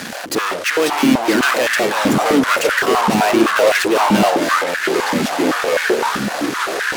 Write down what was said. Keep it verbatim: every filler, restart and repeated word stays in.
to join me in catching a whole bunch of cool mighty as we all know.